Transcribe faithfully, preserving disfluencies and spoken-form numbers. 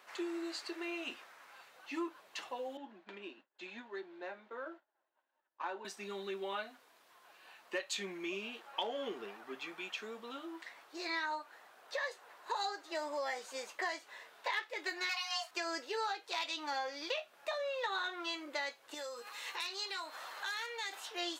do this to me? You told me, do you remember? I was the only one. That to me only would you be true blue? You know, just hold your horses, because Doctor the Nice Dude, you are getting a little long in the tooth. And you know, I'm not Space